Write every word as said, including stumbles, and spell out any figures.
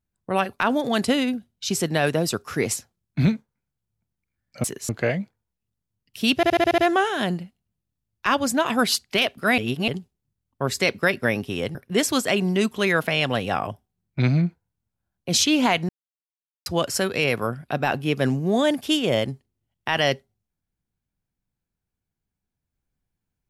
We're like, I want one too. She said, no, those are Chris. Mm-hmm. Okay. Keep it in mind, I was not her step-grandkid or step-great-grandkid. This was a nuclear family, y'all. Mm-hmm. And she had no whatsoever about giving one kid out of